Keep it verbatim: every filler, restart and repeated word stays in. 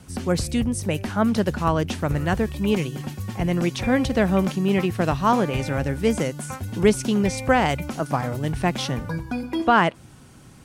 where students may come to the college from another community and then return to their home community for the holidays or other visits, risking the spread of viral infection. But